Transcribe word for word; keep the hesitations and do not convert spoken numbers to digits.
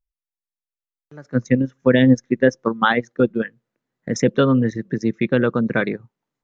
Todas las canciones fueron escritas por Myles Goodwyn, excepto donde se especifica lo contrario.